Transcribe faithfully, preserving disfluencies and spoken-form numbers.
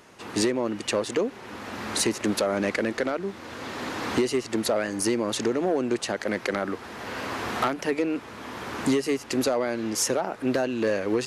ዜማውን ብቻ ወስደው ሴት ድምጻውያን ያቀነቅናሉ የሴት ድምጻውያን ዜማ ወስደው ደግሞ ወንዶች ያቀነቅናሉ አንተ ግን የሴት ድምጻውያን ስራ እንዳለ